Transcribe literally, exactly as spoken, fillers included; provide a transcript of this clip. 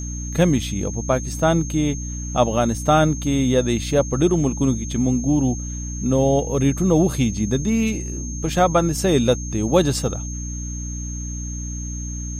کم شي او په پاکستان کې افغانستان کې یا د ایشیا په ډیرو ملکونو کې چې مونږ ګورو نو ریټونه وخیږي د دې په شا باندې څه علت دی وجه څه ده؟